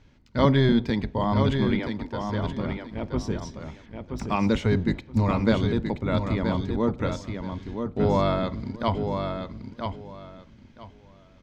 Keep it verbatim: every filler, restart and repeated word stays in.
Ja, du tänker på Anders Norén. Ja, precis. Ja, precis. Anders har ju byggt några Anders väldigt byggt populära några teman till WordPress. Teman till WordPress. Och, ja, och, ja.